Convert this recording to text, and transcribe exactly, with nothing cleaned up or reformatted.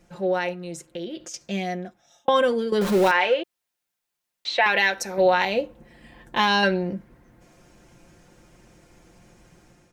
Hawaii News eight in Honolulu, Hawaii. Shout out to Hawaii. Um,